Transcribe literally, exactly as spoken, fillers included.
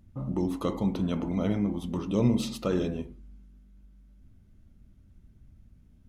был в каком-то необыкновенно возбужденном состоянии.